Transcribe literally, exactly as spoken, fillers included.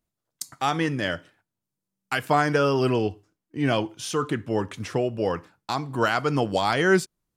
I'm in there. I find a little, you know, circuit board, control board. I'm grabbing the wires.